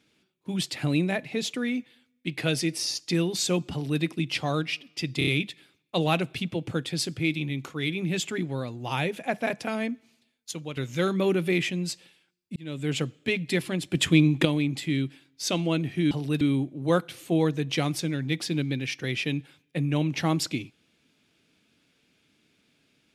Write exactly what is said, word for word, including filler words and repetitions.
who's telling that history because it's still so politically charged to date. A lot of people participating in creating history were alive at that time. So what are their motivations? You know, there's a big difference between going to someone who, who worked for the Johnson or Nixon administration and Noam Chomsky.